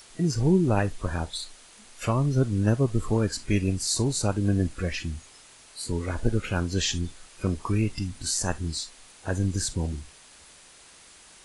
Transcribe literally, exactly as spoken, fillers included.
In his whole life, perhaps, Franz had never before experienced so sudden an impression, so rapid a transition from gaiety to sadness, as in this moment.